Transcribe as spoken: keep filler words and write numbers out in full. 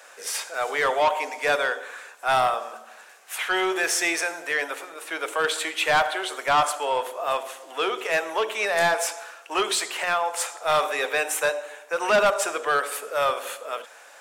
Uh, we are walking together um, through this season, during the, through the first two chapters of the Gospel of, of Luke, and looking at Luke's account of the events that, that led up to the birth of, of